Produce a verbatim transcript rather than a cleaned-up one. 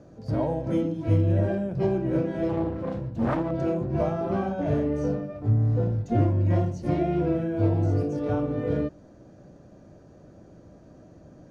Zou min lille hundeven, du bare at du kan tæve hos et gamle